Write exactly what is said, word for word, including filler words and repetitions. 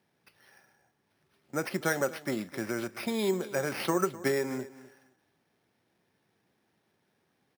Let's keep talking about speed, because there's a team that has sort of been